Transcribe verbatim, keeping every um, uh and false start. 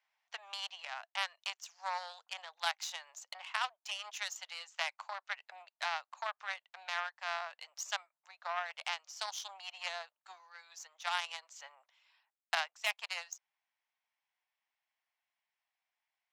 the media and its role in elections and how dangerous it is that corporate uh, corporate America in some regard and social media gurus and giants and uh, executives